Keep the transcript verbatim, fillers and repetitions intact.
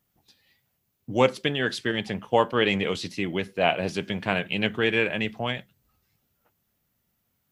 What's been your experience incorporating the O C T with that? Has it been kind of integrated at any point?